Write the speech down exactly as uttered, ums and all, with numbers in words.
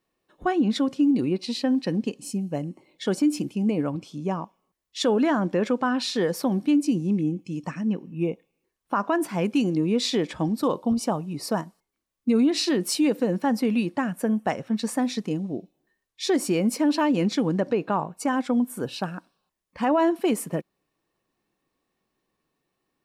欢迎收听纽约之声整点新闻。首先请听内容提要。首辆德州巴士送边境移民抵达纽约。法官裁定纽约市重做公校预算。纽约市七月份犯罪率大增 百分之三十点五。涉嫌枪杀颜志文的被告家中自杀。台湾 Face